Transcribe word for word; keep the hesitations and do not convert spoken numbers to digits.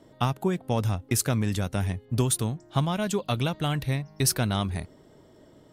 आपको एक पौधा इसका मिल जाता है। दोस्तों, हमारा जो अगला प्लांट है इसका नाम है